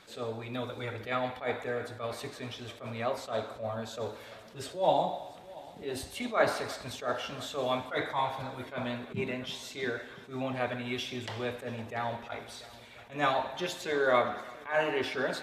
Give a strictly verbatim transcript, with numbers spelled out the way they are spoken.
So we know that we have a downpipe there. It's about six inches from the outside corner. So this wall is two by six construction, so I'm quite confident we come in eight inches here. We won't have any issues with any downpipes. And now, just for uh, added assurance,